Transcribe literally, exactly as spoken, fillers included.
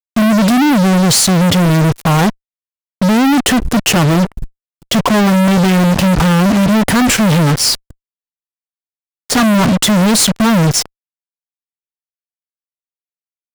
In the beginning of August seventeen eighty-five, Luna took the trouble to call on Mother Campan at her country house, somewhat to her surprise.